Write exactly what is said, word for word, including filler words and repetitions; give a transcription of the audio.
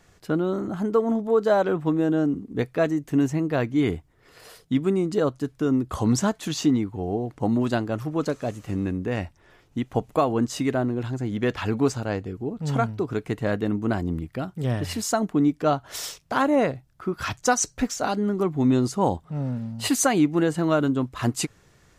저는 한동훈 후보자를 보면은 몇 가지 드는 생각이 이분이 이제 어쨌든 검사 출신이고 법무부 장관 후보자까지 됐는데 이 법과 원칙이라는 걸 항상 입에 달고 살아야 되고 음. 철학도 그렇게 돼야 되는 분 아닙니까? 예. 실상 보니까 딸의 그 가짜 스펙 쌓는 걸 보면서 음. 실상 이분의 생활은 좀 반칙.